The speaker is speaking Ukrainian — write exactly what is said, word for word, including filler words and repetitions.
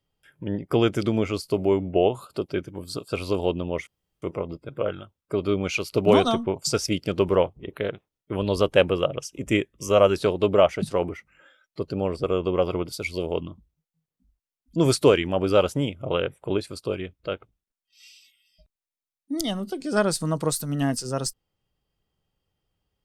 Коли ти думаєш, що з тобою Бог, то ти, типу, все ж завгодно можеш виправдати, правильно? Коли ти думаєш, що з тобою, ну, типу, всесвітнє добро, яке воно за тебе зараз, і ти заради цього добра щось робиш, то ти можеш заради добра зробити все, що завгодно. Ну, в історії, мабуть, зараз ні, але колись в історії, так. Ні, ну так і зараз воно просто міняється. Зараз